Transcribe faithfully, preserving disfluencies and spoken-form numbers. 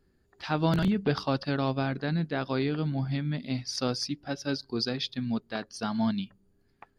توانایی به خاطر آوردن دقایق مهم احساسی پس از گذشت مدت زمانی